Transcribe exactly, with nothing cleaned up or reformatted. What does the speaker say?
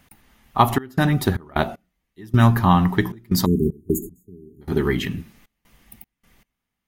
After returning to Herat, Ismail Khan quickly consolidated his control over the region.